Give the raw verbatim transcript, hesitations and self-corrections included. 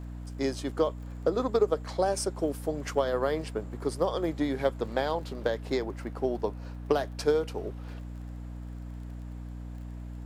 is you've got a little bit of a classical feng shui arrangement, because not only do you have the mountain back here, which we call the black turtle,